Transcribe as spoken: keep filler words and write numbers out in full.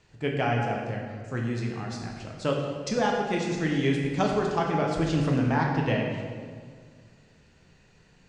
good guides out there for using R Snapshot. So two applications for you to use. Because we're talking about switching from the Mac today,